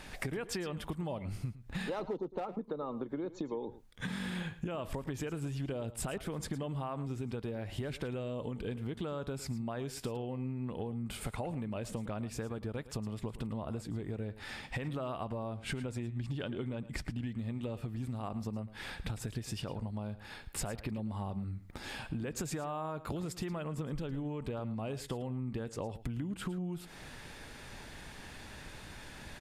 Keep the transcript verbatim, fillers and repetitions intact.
Grüezi und guten Morgen. Ja, guten Tag miteinander. Grüezi wohl. Ja, freut mich sehr, dass Sie sich wieder Zeit für uns genommen haben. Sie sind ja der Hersteller und Entwickler des Milestone und verkaufen den Milestone gar nicht selber direkt, sondern das läuft dann immer alles über Ihre Händler. Aber schön, dass Sie mich nicht an irgendeinen x-beliebigen Händler verwiesen haben, sondern tatsächlich sich ja auch nochmal Zeit genommen haben. Letztes Jahr großes Thema in unserem Interview, der Milestone, der jetzt auch Bluetooth